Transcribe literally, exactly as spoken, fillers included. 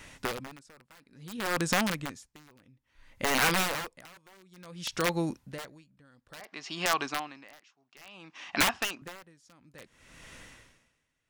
the Minnesota Vikings. He held his own against Thielen. And, I mean, although, you know, he struggled that week during practice, he held his own in the actual game. And I think that is something that